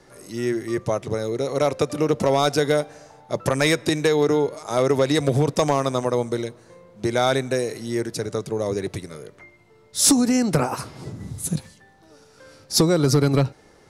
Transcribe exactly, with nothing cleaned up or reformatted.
ഈ ഈ പാട്ടിൽ പറയുന്നത്. ഒരു ഒരർത്ഥത്തിലൊരു പ്രവാചക പ്രണയത്തിൻ്റെ ഒരു ഒരു വലിയ മുഹൂർത്തമാണ് നമ്മുടെ മുമ്പിൽ ബിലാലിൻ്റെ ഈ ഒരു ചരിത്രത്തിലൂടെ അവതരിപ്പിക്കുന്നത്. സുരേന്ദ്ര സുഖല്ലേ സുരേന്ദ്ര?